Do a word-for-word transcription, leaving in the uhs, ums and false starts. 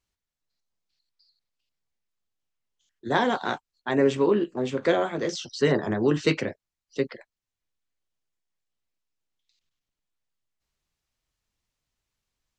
لا لا، انا مش بقول، انا مش بتكلم عن احمد عز شخصيا، انا بقول فكره. فكره.